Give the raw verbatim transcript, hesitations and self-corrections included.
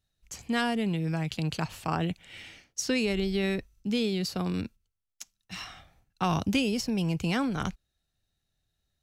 när det nu verkligen klaffar så är det ju, det är ju som ja, det är ju som ingenting annat.